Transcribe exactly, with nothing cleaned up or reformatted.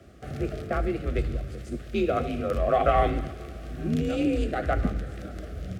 Da will ich mir wirklich absetzen. Die da, die da, da, da. Nee, da, da kann ich.